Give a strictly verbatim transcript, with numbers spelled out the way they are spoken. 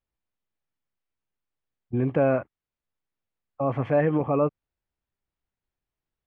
ان انت اه ففاهم وخلاص.